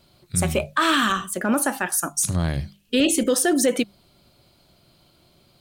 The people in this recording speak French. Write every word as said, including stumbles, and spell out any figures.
Ça mmh. fait « Ah! » Ça commence à faire sens. Ouais. Et c'est pour ça que vous êtes